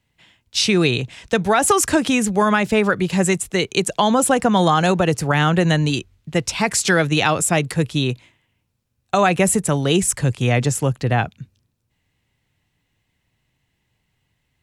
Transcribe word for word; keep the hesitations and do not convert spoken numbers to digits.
chewy. The Brussels cookies were my favorite because it's the it's almost like a Milano, but it's round, and then the the texture of the outside cookie. Oh, I guess it's a lace cookie. I just looked it up.